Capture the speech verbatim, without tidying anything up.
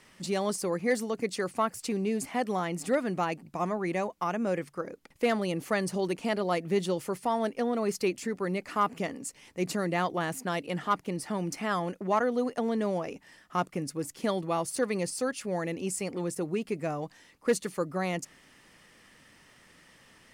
Giellisor, here's a look at your Fox two News headlines driven by Bomarito Automotive Group. Family and friends hold a candlelight vigil for fallen Illinois State Trooper Nick Hopkins. They turned out last night in Hopkins' hometown, Waterloo, Illinois. Hopkins was killed while serving a search warrant in East Saint Louis a week ago. Christopher Grant